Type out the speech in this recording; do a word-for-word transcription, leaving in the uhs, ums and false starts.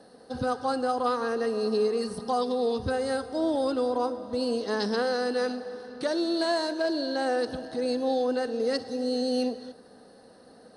فقدر عليه رزقه فيقول ربي أهانن كلا بل لا تكرمون اليتيم